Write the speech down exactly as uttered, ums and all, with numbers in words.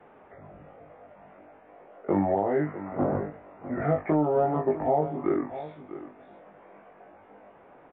In life, you have to remember the positives.